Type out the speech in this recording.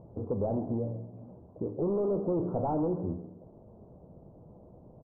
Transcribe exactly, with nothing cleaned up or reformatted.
उसको बयान किया कि उन्होंने कोई खता नहीं की,